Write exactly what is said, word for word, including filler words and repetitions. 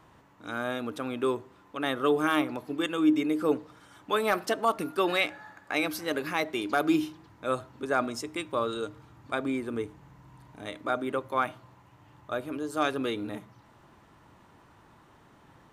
Đấy, một trăm nghìn đô. Con này row hai mà không biết nó uy tín hay không. Mỗi anh em chatbot thành công ấy, anh em sẽ nhận được hai tỷ Barbie. Ờ, bây giờ mình sẽ kích vào Barbie cho mình. Đấy, Barbie Dogecoin. Rồi anh em sẽ soi cho mình này.